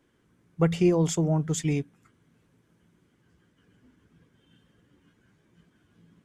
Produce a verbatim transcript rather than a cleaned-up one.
But he also wants to sleep.